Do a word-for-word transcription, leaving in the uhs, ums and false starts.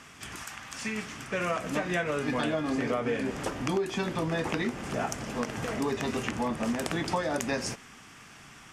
Sì, però italiano è buono, sì, va bene. duecento metri, yeah. duecentocinquanta metri, poi a destra.